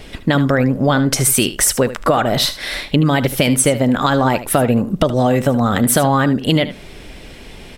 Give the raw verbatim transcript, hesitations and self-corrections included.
numbering one to six. We've got it. In my defence, Evan, I like voting below the line. So I'm in it